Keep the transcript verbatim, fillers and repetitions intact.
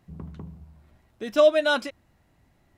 They told me not to...